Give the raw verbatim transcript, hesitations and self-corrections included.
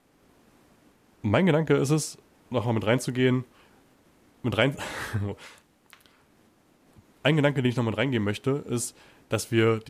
Mein Gedanke ist es, nochmal mit reinzugehen, mit rein... Ein Gedanke, den ich noch mit reingehen möchte, ist, dass wir